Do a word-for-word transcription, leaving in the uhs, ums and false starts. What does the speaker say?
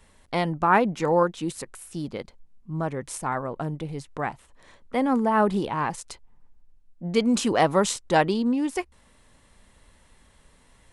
"And by George, you succeeded," muttered Cyril under his breath. Then aloud he asked, "Didn't you ever study music?"